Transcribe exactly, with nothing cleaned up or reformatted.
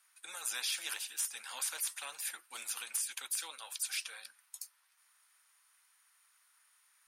immer sehr schwierig ist, den Haushaltsplan für unsere Institution aufzustellen.